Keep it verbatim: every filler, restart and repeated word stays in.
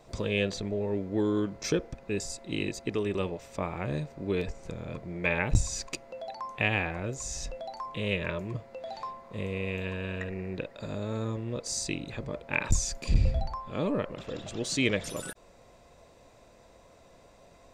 Playing some more word trip. This is Italy level five with uh, mask, as, am, and um, let's see, how about ask? All right, my friends, we'll see you next level.